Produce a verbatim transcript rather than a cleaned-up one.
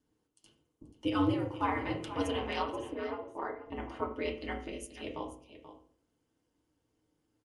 The only requirement was an available serial port and appropriate interface cables.